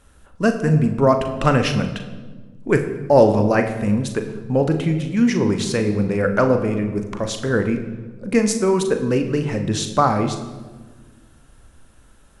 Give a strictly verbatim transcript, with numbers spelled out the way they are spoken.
Let them be brought to punishment, with all the like things that multitudes usually say when they are elevated with prosperity against those that lately had despised